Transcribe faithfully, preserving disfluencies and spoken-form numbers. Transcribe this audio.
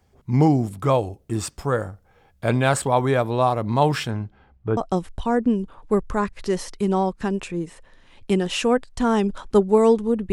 move, go is prayer. And that's why we have a lot of motion. But of pardon were practiced in all countries. In a short time, the world would be